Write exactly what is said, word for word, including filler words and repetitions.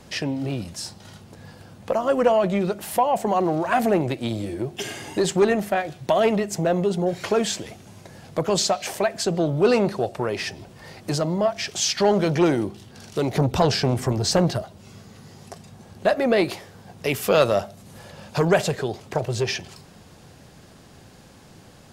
needs. But I would argue that far from unravelling the E U, this will in fact bind its members more closely, because such flexible, willing cooperation is a much stronger glue than compulsion from the centre. Let me make a further heretical proposition.